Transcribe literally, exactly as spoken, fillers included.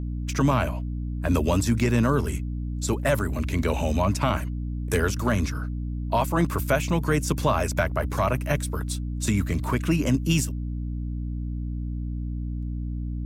extra mile, and the ones who get in early so everyone can go home on time. There's Grainger, offering professional-grade supplies backed by product experts so you can quickly and easily